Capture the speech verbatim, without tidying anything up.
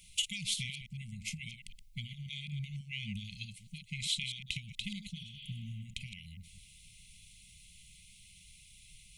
Scott states, I believe in truth, and one day in the memoranda of what he said till ten o'clock when we retired.